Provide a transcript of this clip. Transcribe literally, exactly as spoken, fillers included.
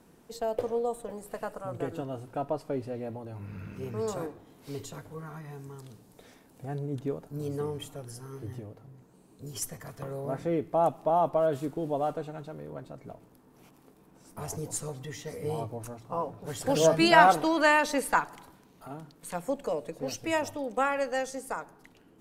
Turulloso niistä katsotaan. Che c'è una capas face che è buono. Ne çakuraja mam. Janë idiota. Një nom shtatzane. Idiota. njëzet e katër orë. Vashi, pa, pa, parashiku, po ata që kanë qenë me qatë lau. As një copë dyshe e. Ku shpia ashtu dhe është i sakt. Sa fut koti, ku shpia ashtu bare dhe është i sakt.